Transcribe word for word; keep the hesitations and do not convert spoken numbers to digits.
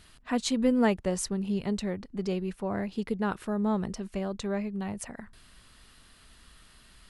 Had she been like this when he entered the day before, he could not for a moment have failed to recognize her.